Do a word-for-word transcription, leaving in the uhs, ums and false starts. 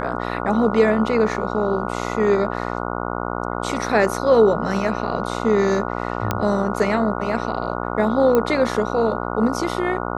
然后别人这个时候去去揣测我们也好，去嗯、呃、怎样我们也好，然后这个时候我们其实